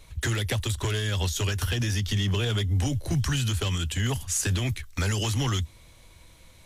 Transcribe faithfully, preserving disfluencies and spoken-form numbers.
Que la carte scolaire serait très déséquilibrée avec beaucoup plus de fermetures. C'est donc malheureusement le